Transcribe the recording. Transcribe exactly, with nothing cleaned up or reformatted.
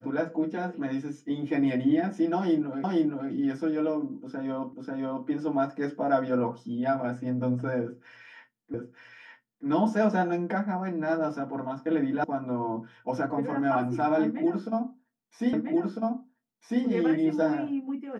tú la escuchas, me dices ingeniería, sí, ¿no? Y, no, y, no, y eso yo lo, o sea, yo, o sea, yo pienso más que es para biología o así, entonces, pues, no sé, o sea, no encajaba en nada, o sea, por más que le di la cuando, o sea, conforme avanzaba el curso, sí, el curso, sí, y, o sea, muy, muy teórico.